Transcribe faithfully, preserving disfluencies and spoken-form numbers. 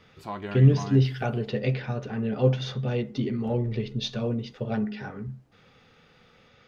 Genüsslich radelte Eckhart an den Autos vorbei, die im morgendlichen Stau nicht vorankamen.